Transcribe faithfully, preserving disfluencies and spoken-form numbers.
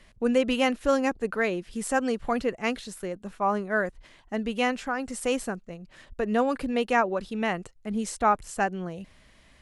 When they began filling up the grave, he suddenly pointed anxiously at the falling earth and began trying to say something, but no one could make out what he meant, and he stopped suddenly.